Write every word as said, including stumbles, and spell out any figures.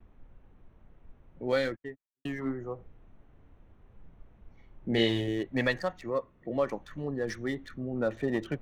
Ouais, OK. Oui, oui, oui, je vois. Mais mais Minecraft, tu vois, pour moi, genre tout le monde y a joué, tout le monde a fait des trucs